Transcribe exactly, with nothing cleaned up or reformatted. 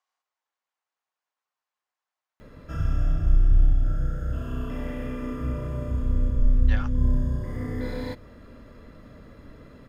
Ya.